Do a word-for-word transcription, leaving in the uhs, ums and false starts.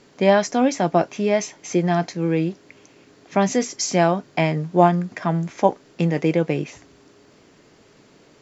there are stories about T S Sinnathuray Francis Seow and Wan Kam Fook in the database